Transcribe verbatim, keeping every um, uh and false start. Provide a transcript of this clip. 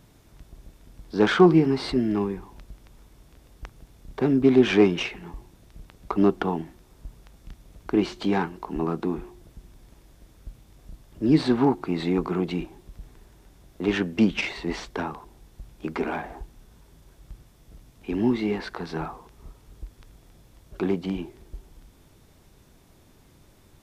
Зашел я на Сенную. Там били женщину кнутом, крестьянку молодую. Ни звука из ее груди, лишь бич свистал, играя. И музе я сказал: гляди,